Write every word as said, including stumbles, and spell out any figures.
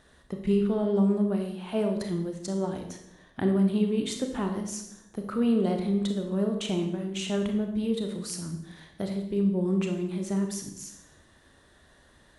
The people along the way hailed him with delight, and when he reached the palace, the queen led him to the royal chamber and showed him a beautiful son that had been born during his absence.